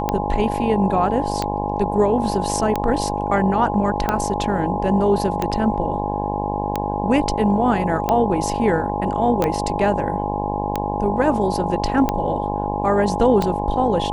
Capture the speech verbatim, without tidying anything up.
The Paphian goddess, the groves of Cyprus, are not more taciturn than those of the temple. Wit and wine are always here and always together. The revels of the temple are as those of polished